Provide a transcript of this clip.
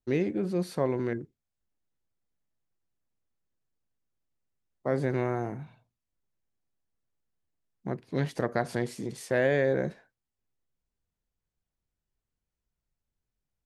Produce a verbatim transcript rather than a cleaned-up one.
Amigos ou solo mesmo? Fazendo uma, uma- umas trocações sinceras.